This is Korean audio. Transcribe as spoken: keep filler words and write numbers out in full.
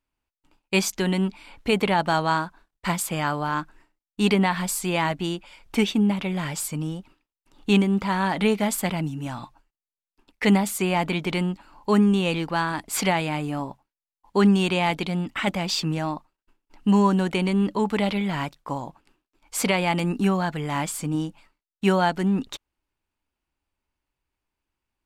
에스도는 베드라바와 바세아와 이르나하스의 아비 드힌나를 낳았으니 이는 다 레가 사람이며 그나스의 아들들은 온니엘과 스라야요 온니엘의 아들은 하닷이며 무오노데는 오브라를 낳았고 스라야는 요압을 낳았으니 요압은